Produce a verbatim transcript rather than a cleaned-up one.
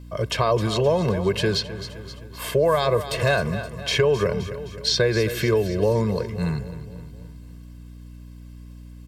a child who's lonely, which is four out of ten children say they feel lonely. Mm.